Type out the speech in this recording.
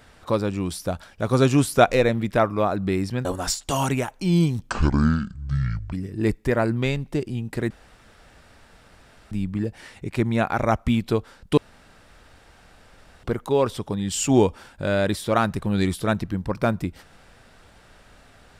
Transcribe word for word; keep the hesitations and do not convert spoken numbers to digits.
Cosa giusta. La cosa giusta era invitarlo al basement. È una storia incredibile, letteralmente incredibile, e che mi ha rapito tutto il percorso con il suo eh, ristorante, che è uno dei ristoranti più importanti